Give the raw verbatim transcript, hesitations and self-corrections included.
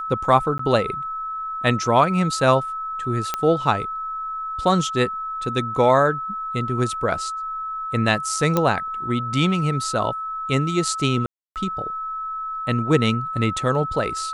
the proffered blade, and drawing himself to his full height, plunged it to the guard into his breast, in that single act redeeming himself in the esteem of the people, and winning an eternal place